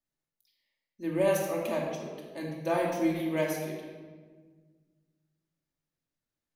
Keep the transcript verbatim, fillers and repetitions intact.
The rest are captured and the diet rig rescued.